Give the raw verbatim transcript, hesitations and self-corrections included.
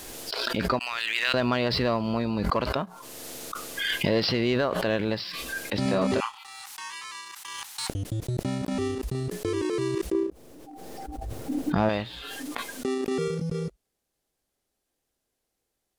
Y como el video de Mario ha sido muy muy corto, he decidido traerles este otro. A ver.